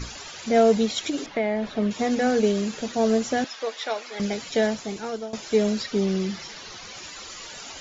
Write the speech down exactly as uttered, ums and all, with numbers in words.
There will be street fairs from Campbell Lane, performances, workshops and lectures, and outdoor film screenings.